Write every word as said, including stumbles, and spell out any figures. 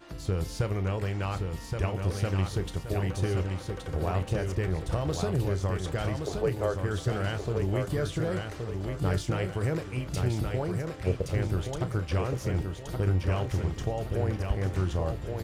So seven and oh, they knocked so Delta seventy-six to forty-two. The Wildcats' Daniel Thomason, who was our Scotties Blake Art Care Center Athlete of the Week yesterday. Nice night for him, eighteen points. Panthers' Tucker Johnson led in Delta with twelve points. Panthers are